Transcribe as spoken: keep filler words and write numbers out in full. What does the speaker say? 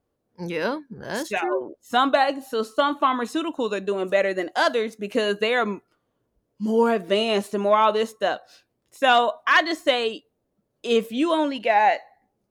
Yeah, that's so true. Some bags, so some pharmaceuticals are doing better than others because they're more advanced and more all this stuff. So I just say, if you only got